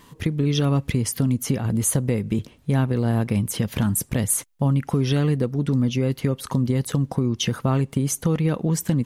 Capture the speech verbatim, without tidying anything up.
približava prijestolnici Adis Abebi, javila je agencija France Press. Oni koji žele da budu među etiopskom djecom koju će hvaliti istorija, ustanite